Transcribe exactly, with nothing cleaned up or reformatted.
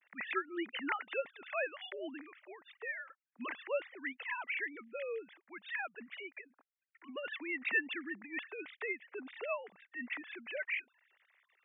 We certainly cannot justify the holding of Fort Stair, much less the recapturing of those which have been taken, unless we intend to reduce those states themselves into subjection.